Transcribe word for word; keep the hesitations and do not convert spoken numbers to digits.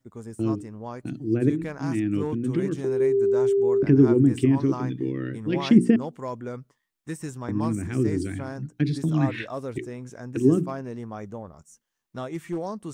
because it's not Um, in white. uh, So you letting can the ask man open Claude the to door for regenerate the dashboard and because the have woman this can't open the online door. in Like she white, said, no problem. This is my in one of the monthly sales houses I have. trend. I just These don't want are to the other have it. things, and I'd this is love finally my donuts. Now, if you want to